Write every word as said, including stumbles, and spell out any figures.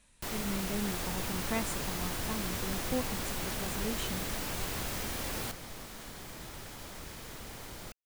reminding me that I can press it on my thumb the importance of this resolution.